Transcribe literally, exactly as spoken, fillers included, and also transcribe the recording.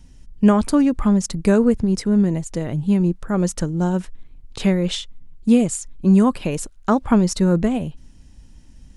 Not till you promise to go with me to a minister and hear me promise to love, cherish, yes, in your case, I'll promise to obey.